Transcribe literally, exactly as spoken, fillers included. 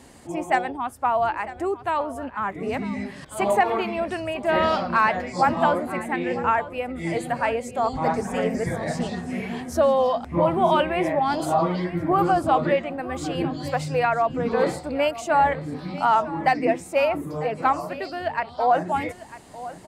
sixty-seven horsepower at two thousand R P M. six hundred seventy Newton meter at one thousand six hundred R P M is the highest torque that you see in this machine. So Volvo always wants whoever is operating the machine, especially our operators, to make sure um, that they are safe, they are comfortable at all points.